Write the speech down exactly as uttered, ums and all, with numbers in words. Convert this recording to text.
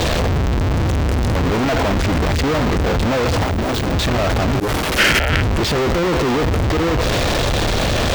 de una configuración que pues no es famosa, no es nada famosa, y sobre todo que yo creo